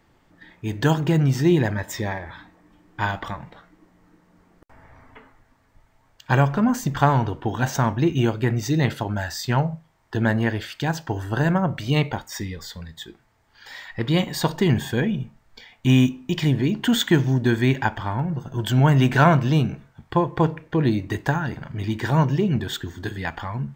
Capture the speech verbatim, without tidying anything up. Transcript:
et d'organiser la matière à apprendre. Alors, comment s'y prendre pour rassembler et organiser l'information de manière efficace pour vraiment bien partir son étude? Eh bien, sortez une feuille et écrivez tout ce que vous devez apprendre, ou du moins les grandes lignes, pas, pas, pas les détails, mais les grandes lignes de ce que vous devez apprendre